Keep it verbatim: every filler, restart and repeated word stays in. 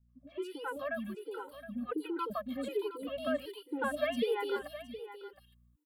ଜିନିଷ ଗୁଡ଼ିକ ଗୋଟିକ ପଛରେ ଗୋଟିଏ କରି ସଜାଇ ଦିଆଗଲା।